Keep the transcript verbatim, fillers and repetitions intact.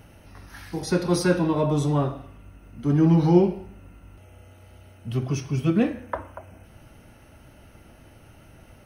Pour cette recette, on aura besoin d'oignons nouveaux, de couscous de blé,